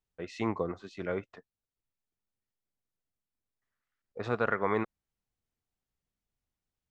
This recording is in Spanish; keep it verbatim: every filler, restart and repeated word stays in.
y cinco, no sé si la viste. Eso te recomiendo.